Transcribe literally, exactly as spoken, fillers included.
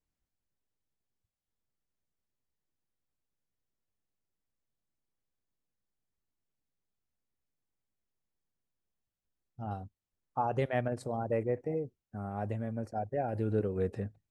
हाँ, आधे मैमल्स वहां रह गए थे। हाँ, आधे मैमल्स आधे आधे उधर हो गए थे।